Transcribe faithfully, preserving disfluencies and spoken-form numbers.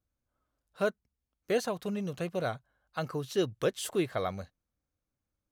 होद, बे सावथुननि नुथाइफोरा आंखौ जोबोद सुखुयै खालामो!